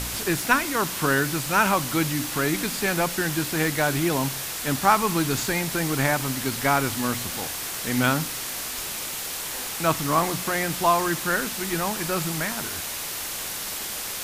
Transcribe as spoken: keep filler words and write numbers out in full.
It's not your prayers. It's not how good you pray. You could stand up here and just say, hey, God, heal them. And probably the same thing would happen because God is merciful. Amen? Nothing wrong with praying flowery prayers, but, you know, it doesn't matter.